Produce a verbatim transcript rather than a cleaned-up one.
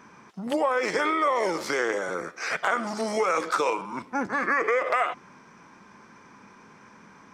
Why, hello there, and welcome.